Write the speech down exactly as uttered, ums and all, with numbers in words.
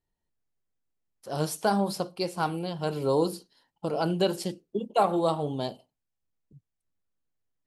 हंसता हूँ सबके सामने हर रोज, और अंदर से टूटा हुआ हूं मैं।